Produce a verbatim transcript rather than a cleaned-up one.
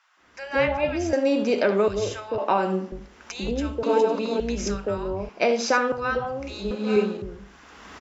The library recently did a roadshow on Djoko Wibisono and Shangguan Liuyun.